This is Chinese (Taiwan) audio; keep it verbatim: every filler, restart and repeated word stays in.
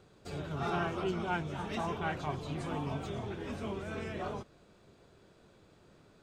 只可在应案召开考绩会要求。